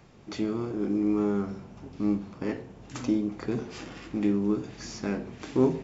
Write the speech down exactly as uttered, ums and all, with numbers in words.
tujuh lima empat tiga dua satu